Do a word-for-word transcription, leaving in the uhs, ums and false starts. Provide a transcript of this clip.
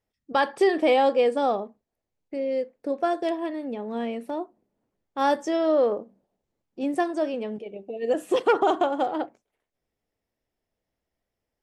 맡은 배역에서 그 도박을 하는 영화에서 아주 인상적인 연기를 보여줬어.